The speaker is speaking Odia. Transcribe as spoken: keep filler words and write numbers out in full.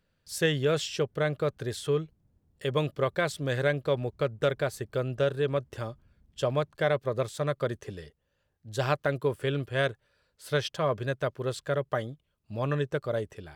ସେ ୟଶ୍ ଚୋପ୍ରାଙ୍କ 'ତ୍ରିଶୂଲ୍' ଏବଂ ପ୍ରକାଶ ମେହରାଙ୍କ 'ମୁକଦ୍ଦର୍ କା ସିକନ୍ଦର୍'ରେ ମଧ୍ୟ ଚମତ୍କାର ପ୍ରଦର୍ଶନ କରିଥିଲେ, ଯାହା ତାଙ୍କୁ ଫିଲ୍ମଫେୟାର୍ ଶ୍ରେଷ୍ଠ ଅଭିନେତା ପୁରସ୍କାର ପାଇଁ ମନୋନୀତ କରାଇଥିଲା ।